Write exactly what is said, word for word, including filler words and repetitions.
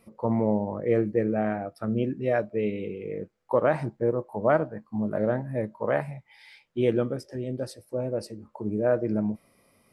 como el de la familia de Coraje, Pedro Cobarde, como la granja de Coraje, y el hombre está viendo hacia afuera, hacia la oscuridad, y la mujer